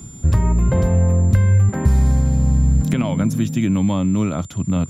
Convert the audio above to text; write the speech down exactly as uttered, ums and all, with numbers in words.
Genau, ganz wichtige Nummer null acht hundert